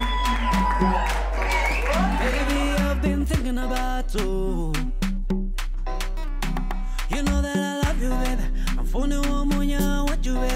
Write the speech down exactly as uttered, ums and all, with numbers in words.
Baby, I've been thinking about you. You know that I love you, baby. I'm phoning one more, yeah, what you, baby.